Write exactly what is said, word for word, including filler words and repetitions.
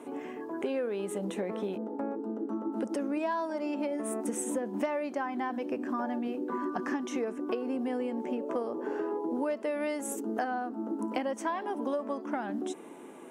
theories in Turkey. But the reality is, this is a very dynamic economy, a country of eighty million people, where there is, uh, at a time of global crunch,